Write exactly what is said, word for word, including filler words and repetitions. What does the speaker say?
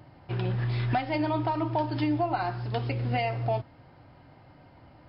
Mas ainda não está no ponto de enrolar. Se você quiser o ponto